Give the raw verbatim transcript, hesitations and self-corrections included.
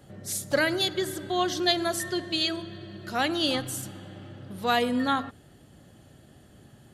Стране безбожной наступил конец. Война